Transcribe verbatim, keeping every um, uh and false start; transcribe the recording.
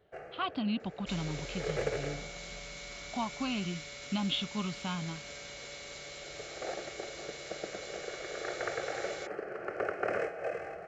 hata nilipokutwa na maambukizi ya V V U. Kwa kweli namshukuru sana.